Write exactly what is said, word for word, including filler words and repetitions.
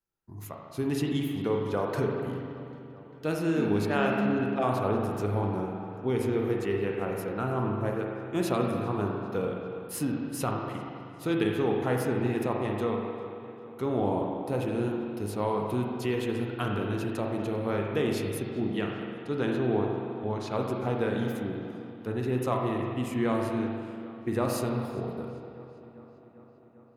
无法，所以那些衣服都比较特别。但是我现在就是到小日子之后呢，我也是会接一些拍摄。那他们拍摄，因为小日子他们的是商品，所以等于说我拍摄的那些照片就跟我在学生的时候就是接学生案的那些照片就会类型是不一样的。就等于说我我小日子拍的衣服的那些照片必须要是比较生活的。